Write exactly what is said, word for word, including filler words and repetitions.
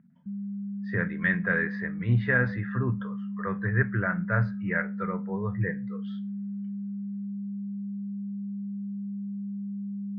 Se alimenta de semillas y frutos, brotes de plantas y artrópodos lentos.